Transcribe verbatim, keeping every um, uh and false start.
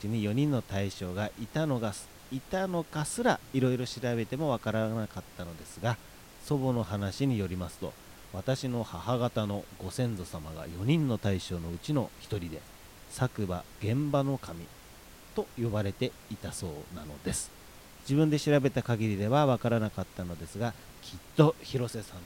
ちによにんの対象がいたのがいたのかすらいろいろ調べてもわからなかったのですが、祖母の話によりますと、私の母方のご先祖様がよにんの大将のうちのひとりで、作馬現場の神と呼ばれていたそうなのです。自分で調べた限りではわからなかったのですが、きっと広瀬さん